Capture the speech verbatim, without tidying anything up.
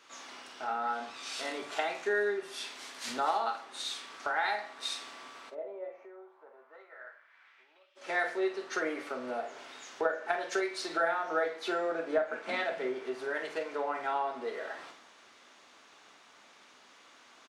Uh, any cankers, knots, cracks, any issues that are there, look carefully at the tree from the where it penetrates the ground right through to the upper canopy. Is there anything going on there?